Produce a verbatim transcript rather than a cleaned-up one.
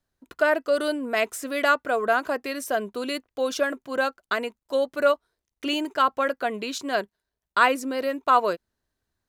उपकार करून मैक्सविडा प्रौढां खातीर संतुलित पोशण पूरक आनी कोपरो क्लीन कापड कंडीशनर आयज मेरेन पावय.